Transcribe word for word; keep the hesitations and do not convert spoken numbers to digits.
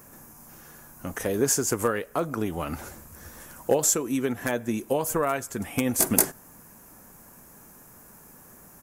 Okay, this is a very ugly one. Also even had the authorized enhancement